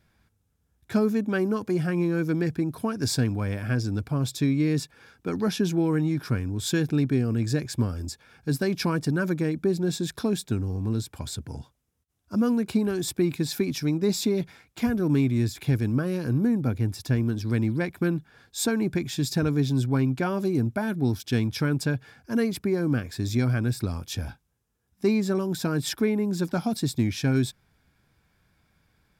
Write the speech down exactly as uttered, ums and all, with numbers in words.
COVID may not be hanging over M I P in quite the same way it has in the past two years, but Russia's war in Ukraine will certainly be on execs' minds as they try to navigate business as close to normal as possible. Among the keynote speakers featuring this year, Candle Media's Kevin Mayer and Moonbug Entertainment's Rennie Reckman, Sony Pictures Television's Wayne Garvey and Bad Wolf's Jane Tranter, and H B O Max's Johannes Larcher. These alongside screenings of the hottest new shows